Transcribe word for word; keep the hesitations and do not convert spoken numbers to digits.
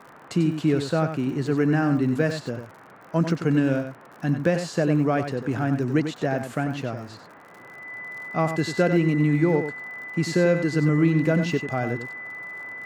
T. Kiyosaki is a renowned investor, entrepreneur, and best-selling writer behind the Rich Dad franchise. After studying in New York, he served as a Marine gunship pilot,